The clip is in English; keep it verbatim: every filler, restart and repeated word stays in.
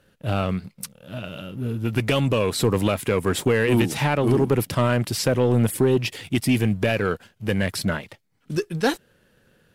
um, uh, the, the gumbo sort of leftovers, where if ooh, it's had a little ooh. bit of time to settle in the fridge, it's even better the next night. Th- that